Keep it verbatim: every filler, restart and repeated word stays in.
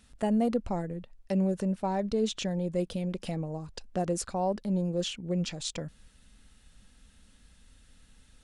Then they departed, and within five days' journey they came to Camelot, that is called in English Winchester.